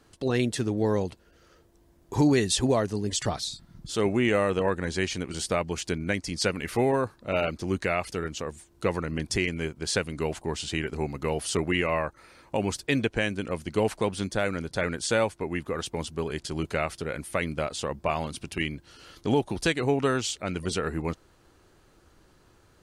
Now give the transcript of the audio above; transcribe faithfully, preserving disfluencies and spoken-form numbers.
explain to the world who is, who are the Lynx Trusts? So we are the organization that was established in nineteen seventy-four um, to look after and sort of govern and maintain the, the seven golf courses here at the Home of Golf. So we are almost independent of the golf clubs in town and the town itself, but we've got a responsibility to look after it and find that sort of balance between the local ticket holders and the visitor who wants